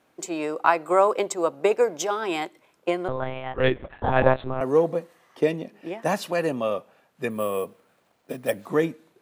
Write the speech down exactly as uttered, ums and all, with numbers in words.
to you, I grow into a bigger giant in the land. Right. That's my Nairobi, Kenya. Yeah. That's where them uh them uh that, that great